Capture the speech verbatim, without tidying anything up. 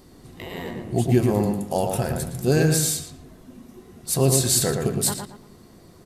And we'll give them all kinds of this. So let's just start putting some